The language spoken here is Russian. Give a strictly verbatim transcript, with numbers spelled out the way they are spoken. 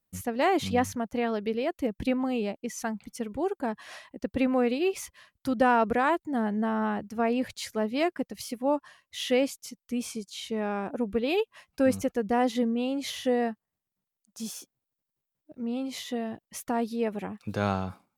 Представляешь, я Мгм. смотрела билеты прямые из Санкт-Петербурга. Это прямой рейс туда-обратно на двоих человек. Это всего шесть тысяч э, рублей. То М. есть это даже меньше, дес- меньше ста евро. Да.